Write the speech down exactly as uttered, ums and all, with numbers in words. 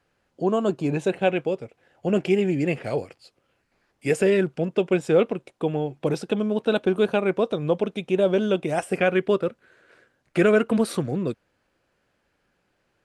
Uno no quiere ser Harry Potter, uno quiere vivir en Hogwarts. Y ese es el punto principal, porque como, por eso es que a mí me gustan las películas de Harry Potter, no porque quiera ver lo que hace Harry Potter, quiero ver cómo es su mundo.